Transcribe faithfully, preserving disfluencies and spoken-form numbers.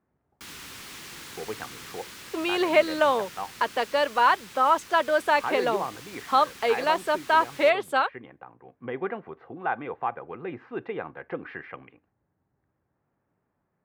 我不想明说。मिल hello आ तकर बाद दस टा डोसा खेलो। हम अगला सप्ताह फिर से 十年当中，美国政府从来没有发表过类似这样的正式声明。